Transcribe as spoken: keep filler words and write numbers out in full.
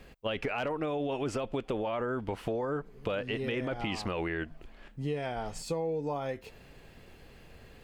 Like, I don't know what was up with the water before, but it yeah. made my pee smell weird. Yeah, so, like,